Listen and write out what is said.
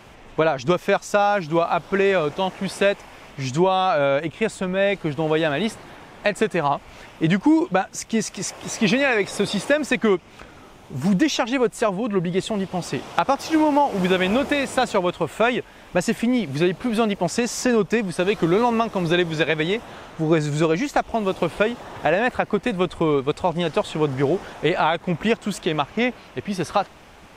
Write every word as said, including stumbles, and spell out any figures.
voilà, je dois faire ça, je dois appeler euh, tant Q sept, je dois euh, écrire ce mail que je dois envoyer à ma liste, et cetera. Et du coup, bah, ce, qui est, ce, qui est, ce qui est génial avec ce système, c'est que vous déchargez votre cerveau de l'obligation d'y penser. À partir du moment où vous avez noté ça sur votre feuille, bah c'est fini, vous n'avez plus besoin d'y penser, c'est noté. Vous savez que le lendemain, quand vous allez vous réveiller, vous, vous aurez juste à prendre votre feuille, à la mettre à côté de votre, votre ordinateur sur votre bureau et à accomplir tout ce qui est marqué. Et puis, ce sera